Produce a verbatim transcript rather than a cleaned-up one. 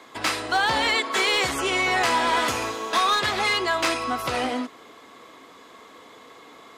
But this year I wanna hang out with my friends.